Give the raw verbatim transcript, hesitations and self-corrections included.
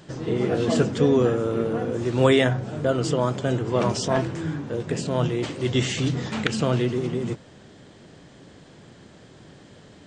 et euh, surtout euh, les moyens. Là, nous sommes en train de voir ensemble euh, quels sont les, les défis, quels sont les, les, les